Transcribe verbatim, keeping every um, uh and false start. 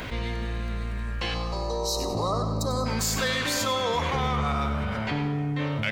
She worked and slaved so hard.